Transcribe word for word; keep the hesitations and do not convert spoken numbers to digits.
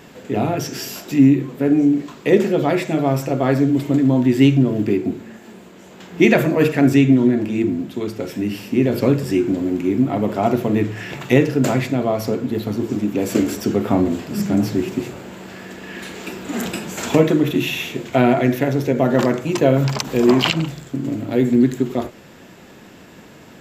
Ja, es ist die, wenn ältere Vaishnavas dabei sind, muss man immer um die Segnungen beten. Jeder von euch kann Segnungen geben, so ist das nicht. Jeder sollte Segnungen geben, aber gerade von den älteren Vaishnavas sollten wir versuchen, die Blessings zu bekommen. Das ist ganz wichtig. Heute möchte ich äh, einen Vers aus der Bhagavad Gita lesen, meinen eigenen mitgebracht.